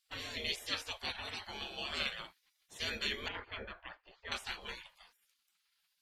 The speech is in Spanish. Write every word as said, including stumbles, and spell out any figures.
inició su carrera como modelo, siendo imagen de prestigiosas marcas.